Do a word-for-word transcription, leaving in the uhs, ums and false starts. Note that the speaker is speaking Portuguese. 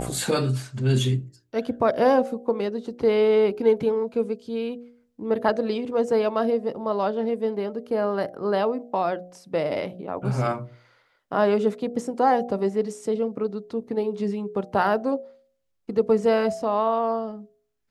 funciona do mesmo jeito. É que pode. É, eu fico com medo de ter. Que nem tem um que eu vi aqui no Mercado Livre, mas aí é uma, reve- uma loja revendendo que é Le- Léo Imports B R, algo assim. Aham. Aí eu já fiquei pensando, ah, talvez eles sejam um produto que nem dizem importado, que depois é só.